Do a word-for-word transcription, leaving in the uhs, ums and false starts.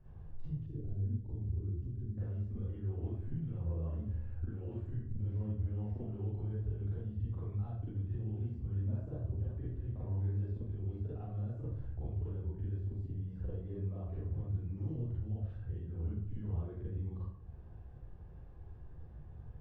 à la lutte contre le totalitarisme et le refus de la barbarie, le refus de Jean-Luc Mélenchon de reconnaître et de qualifier comme acte de terrorisme les massacres perpétrés par l'organisation terroriste Hamas contre la population civile israélienne marque un point de non-retour et une rupture avec la démocratie.